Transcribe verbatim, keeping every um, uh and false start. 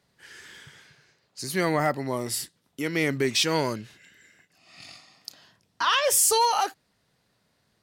Since we know what happened was, your man Big Sean. I saw a